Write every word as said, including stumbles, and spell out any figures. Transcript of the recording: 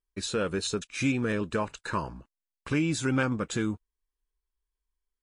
service at gmail dot com. Please remember to